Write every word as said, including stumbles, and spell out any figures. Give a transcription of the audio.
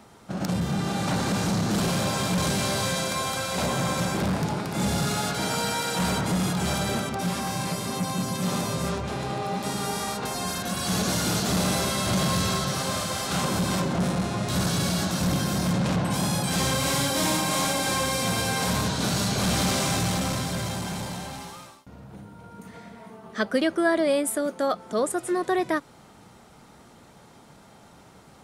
迫力ある演奏と統率の取れた